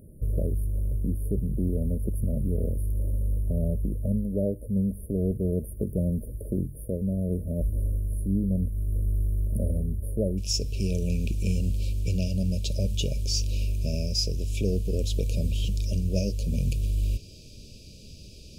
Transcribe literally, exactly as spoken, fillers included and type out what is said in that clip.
place you shouldn't be in if it's not yours. Uh, the unwelcoming floorboards began to creak, so now we have human um, traits appearing in inanimate objects, uh, so the floorboards become unwelcoming.